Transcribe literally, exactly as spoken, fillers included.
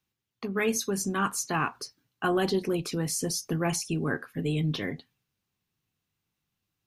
The race was not stopped, allegedly to assist the rescue work for the injured.